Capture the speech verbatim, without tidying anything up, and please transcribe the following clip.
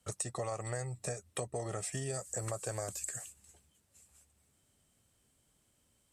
particolarmente topografia e matematica.